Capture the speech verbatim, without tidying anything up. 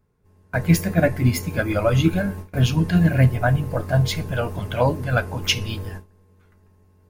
Aquesta característica biològica resulta de rellevant importància per al control de la cotxinilla.